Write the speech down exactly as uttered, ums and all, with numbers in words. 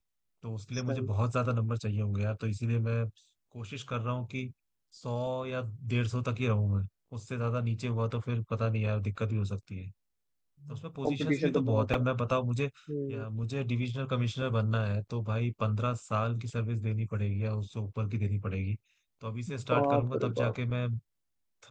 तो उसके लिए मुझे बहुत ज्यादा नंबर चाहिए होंगे यार, तो इसीलिए मैं कोशिश कर रहा हूँ कि सौ या डेढ़ सौ तक ही रहूँ मैं। उससे ज्यादा नीचे हुआ तो फिर पता नहीं यार, दिक्कत भी हो सकती है। तो उसमें पोजीशंस भी कंपटीशन तो तो बहुत है। बहुत है। मैं बताऊँ, मुझे हम्म। या मुझे डिविजनल कमिश्नर बनना है तो भाई पंद्रह साल की सर्विस देनी पड़ेगी या उससे ऊपर की देनी पड़ेगी। तो अभी से स्टार्ट बाप करूंगा रे तब बाप। जाके मैं